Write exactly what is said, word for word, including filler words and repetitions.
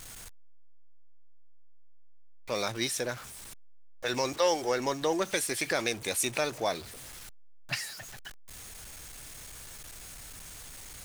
Son las vísceras. El mondongo, el mondongo específicamente, así tal cual.